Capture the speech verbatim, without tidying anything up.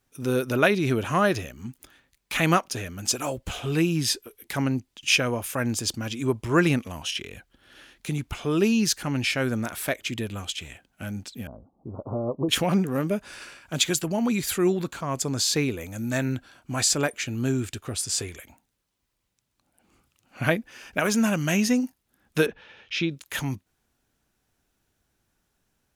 the, the lady who had hired him came up to him and said, "Oh, please come and show our friends this magic. You were brilliant last year. Can you please come and show them that effect you did last year?" And, you know, uh, which one, remember? And she goes, "The one where you threw all the cards on the ceiling and then my selection moved across the ceiling." Right? Now, isn't that amazing? That she'd come